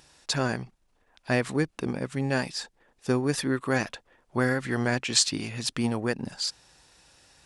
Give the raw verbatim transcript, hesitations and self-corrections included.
time. I have whipped them every night, though with regret, whereof your majesty has been a witness.